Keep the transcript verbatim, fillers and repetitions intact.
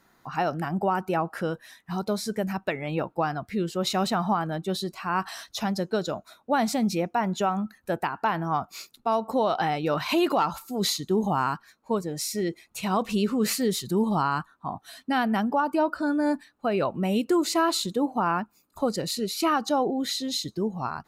哦、还有南瓜雕刻，然后都是跟他本人有关哦。譬如说肖像画呢，就是他穿着各种万圣节扮装的打扮哦，包括呃有黑寡妇史都华，或者是调皮护士史都华哦。那南瓜雕刻呢，会有梅杜莎史都华，或者是下咒巫师史都华。